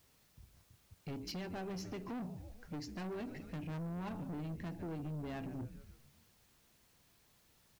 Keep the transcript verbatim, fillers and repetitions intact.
Etxea babesteko, kristauek erramua gorenkatu egin behar du.